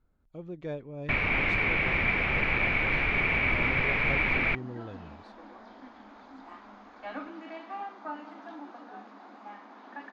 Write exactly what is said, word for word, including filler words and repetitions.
Over the gateway, human limbs.